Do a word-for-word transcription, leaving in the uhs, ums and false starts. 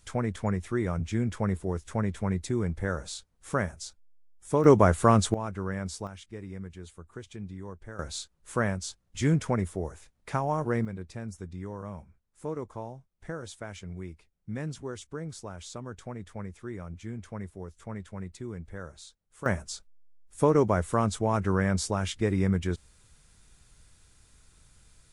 twenty twenty-three on June twenty-fourth, twenty twenty-two in Paris, France. Photo by François Durand slash Getty Images for Christian Dior Paris, France, June twenty-fourth. Kawa Raymond attends the Dior Homme Photo Call, Paris Fashion Week, Menswear Spring slash Summer twenty twenty-three on June twenty-fourth, twenty twenty-two in Paris, France. Photo by François Durand slash Getty Images.